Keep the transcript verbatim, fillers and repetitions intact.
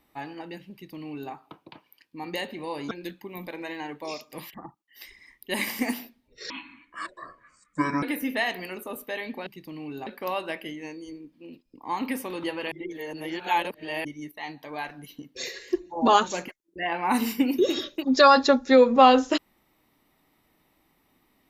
Eh, non abbiamo sentito nulla. Ma beati voi, prendo il pullman per andare in aeroporto. Cioè, spero che si fermi, non lo so, spero in qualche sentito nulla. Qualcosa che io- o anche solo di avere l'aeroporto di senta, guardi, ho Basta, qualche problema. non ce la faccio più, basta.